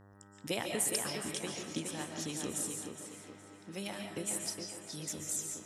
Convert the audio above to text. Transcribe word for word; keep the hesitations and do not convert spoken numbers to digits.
Wer ist eigentlich dieser Jesus? Wer ist Jesus?